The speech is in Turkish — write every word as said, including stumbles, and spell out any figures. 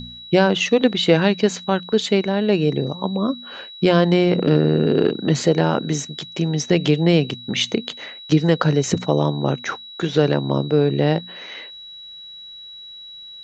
Ya şöyle bir şey, herkes farklı şeylerle geliyor ama yani e, mesela biz gittiğimizde Girne'ye gitmiştik. Girne Kalesi falan var. Çok güzel ama böyle